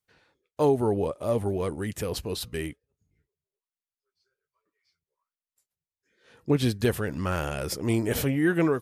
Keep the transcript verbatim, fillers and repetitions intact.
over what over what retail is supposed to be, which is different in my eyes. I mean, if you're going to